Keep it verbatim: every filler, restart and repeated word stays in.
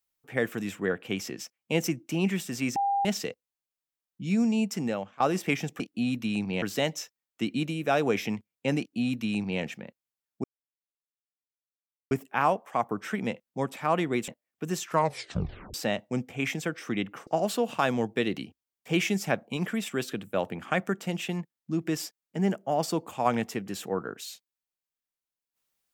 prepared for these rare cases, and it's a dangerous disease if you miss it. You need to know how these patients E D man- present, the E D evaluation, and the E D management. Without proper treatment, mortality rates, but this strong percent when patients are treated, also high morbidity. Patients have increased risk of developing hypertension, lupus, and then also cognitive disorders.